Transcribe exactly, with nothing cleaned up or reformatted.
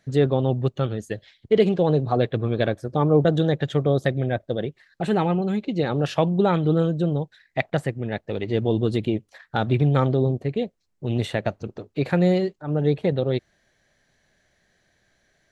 যে গণ অভ্যুত্থান হয়েছে, এটা কিন্তু অনেক ভালো একটা ভূমিকা রাখছে। তো আমরা ওটার জন্য একটা ছোট সেগমেন্ট রাখতে পারি। আসলে আমার মনে হয় কি যে আমরা সবগুলো আন্দোলনের জন্য একটা সেগমেন্ট রাখতে পারি, যে বলবো যে কি আহ, বিভিন্ন আন্দোলন থেকে উনিশশো একাত্তর। তো এখানে আমরা রেখে ধরো